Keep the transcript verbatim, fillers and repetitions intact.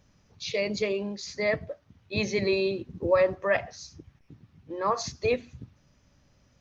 changing shape easily when pressed, not stiff.